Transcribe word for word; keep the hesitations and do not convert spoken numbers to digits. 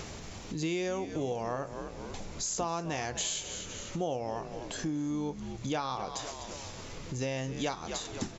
There were so much more to yacht than yacht.